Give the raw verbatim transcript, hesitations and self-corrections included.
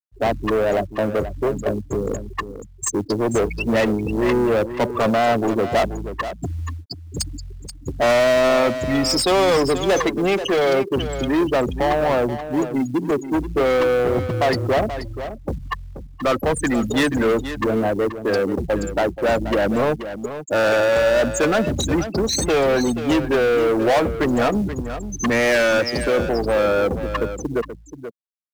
rappeler à la fin de la course. Donc, euh, c'est toujours de finaliser euh, proprement vos étapes. Euh, puis c'est ça, aujourd'hui la technique euh, que j'utilise, dans le fond, euh, j'utilise des guides de foot euh, Spycraft. Dans le fond, c'est des guides là, qui viennent avec euh, les produits Spycraft Gamma. Euh, habituellement, j'utilise tous euh, les guides euh, Wall Premium, mais euh, c'est ça pour, euh, pour ce type de